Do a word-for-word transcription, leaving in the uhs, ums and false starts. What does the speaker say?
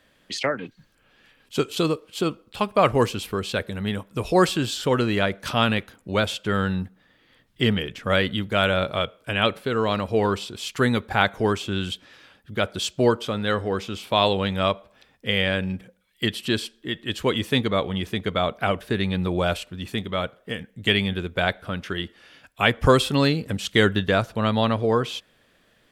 started. So, so, the, so talk about horses for a second. I mean, the horse is sort of the iconic Western image, right? You've got a, a an outfitter on a horse, a string of pack horses. You've got the sports on their horses following up, and it's just it, it's what you think about when you think about outfitting in the West, when you think about getting into the backcountry. I personally am scared to death when I'm on a horse.